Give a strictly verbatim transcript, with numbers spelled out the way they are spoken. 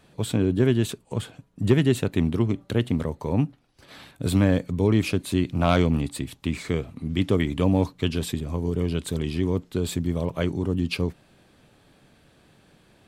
deväťdesiattri rokom sme boli všetci nájomníci v tých bytových domoch, keďže si hovoril, že celý život si býval aj u rodičov.